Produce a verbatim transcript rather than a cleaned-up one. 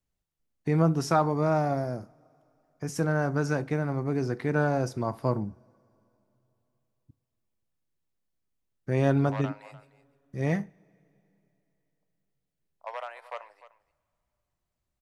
في مادة صعبة بقى، بحس ان انا بزهق كده لما باجي اذاكرها، اسمها فارما. فهي المادة عبارة دي. عن ايه دي؟ ايه؟ عبارة عن ايه فارم دي؟